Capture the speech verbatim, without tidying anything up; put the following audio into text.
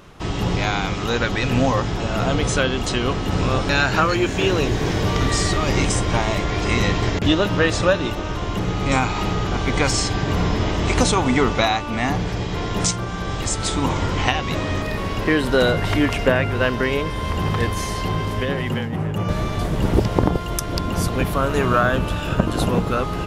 Yeah, I'm a little bit more. Yeah, I'm excited too. Well, yeah. How are you feeling? I'm so excited. You look very sweaty. Yeah, because because of your bag, man. It's too heavy. Here's the huge bag that I'm bringing. It's very, very heavy. So we finally arrived. I just woke up.